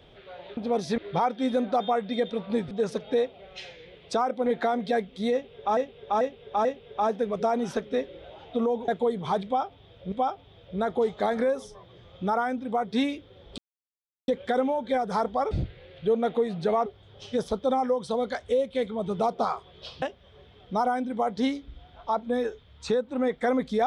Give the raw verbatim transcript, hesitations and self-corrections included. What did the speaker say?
वर्ष भारतीय जनता पार्टी के प्रतिनिधि दे सकते, चार पर काम क्या किए आए आए आए आज तक बता नहीं सकते। तो लोग न कोई भाजपा न कोई कांग्रेस, नारायण त्रिपाठी के कर्मों के आधार पर जो न कोई जवाब, ये सत्रह लोकसभा का एक एक मतदाता है। नारायण त्रिपाठी अपने क्षेत्र में कर्म किया,